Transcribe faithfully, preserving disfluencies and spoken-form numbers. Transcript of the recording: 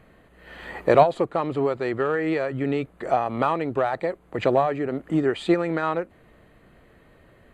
It also comes with a very uh, unique uh, mounting bracket, which allows you to either ceiling mount it